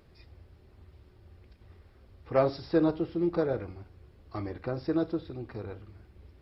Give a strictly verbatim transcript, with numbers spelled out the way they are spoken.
Fransız Senatosu'nun kararı mı? Amerikan Senatosu'nun kararı mı?